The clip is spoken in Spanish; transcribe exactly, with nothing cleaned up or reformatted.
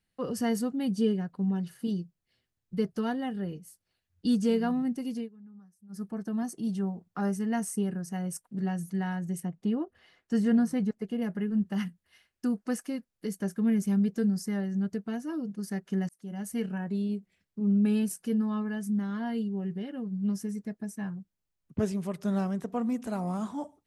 O o sea, eso me llega como al feed de todas las redes. Y llega un momento que yo digo, no más, no soporto más y yo a veces las cierro, o sea, des- las, las desactivo. Entonces yo no sé, yo te quería preguntar, tú pues que estás como en ese ámbito, no sé, a veces no te pasa, o, o sea, que las quieras cerrar y un mes que no abras nada y volver, o no sé si te ha pasado. Pues infortunadamente por mi trabajo,